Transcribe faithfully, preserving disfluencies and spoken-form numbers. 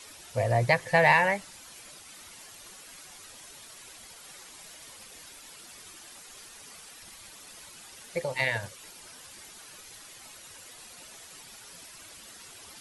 Vậy là chắc sáo đá đấy. Thế còn A à?